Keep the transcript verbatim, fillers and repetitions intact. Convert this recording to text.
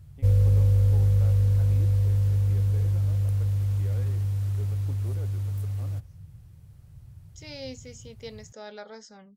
Y en Colombia, en Bogotá, en Cali, pues se pierde eso, ¿no? La perspectiva de, de otras culturas, de otras personas. Sí, sí, sí, tienes toda la razón.